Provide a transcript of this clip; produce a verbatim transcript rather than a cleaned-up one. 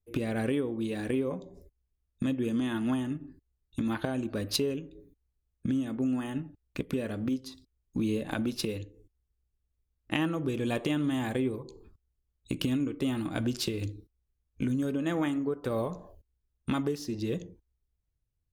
pyeraryo wiye aryo me dwe me angwen i mwaka alip acel mia abungwen ki pyerabic wiye abicel. En obedo latin me aryo i kin lutino abicel. Lunyodone weng guto ma besije